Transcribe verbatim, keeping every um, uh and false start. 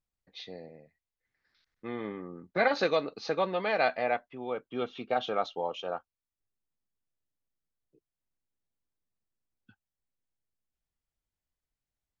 C'è- Mm, però secondo, secondo me era, era più, più efficace la suocera.